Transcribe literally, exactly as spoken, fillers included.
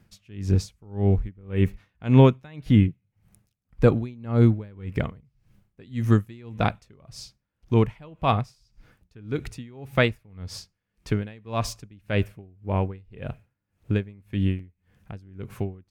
Jesus for all who believe. And Lord, thank you that we know where we're going, that you've revealed that to us. Lord, help us to look to your faithfulness to enable us to be faithful while we're here, living for you as we look forward